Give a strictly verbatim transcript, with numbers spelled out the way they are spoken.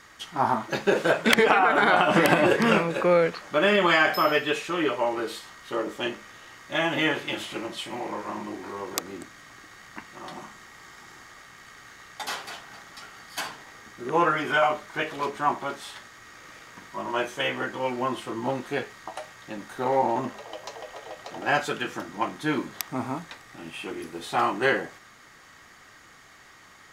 Uh-huh. Oh, good. But anyway, I thought I'd just show you all this sort of thing. And here's instruments from all around the world. I mean, uh, rotary valve piccolo trumpets. One of my favorite old ones from Munke in Cologne. And that's a different one too. Uh-huh. I'll show you the sound there.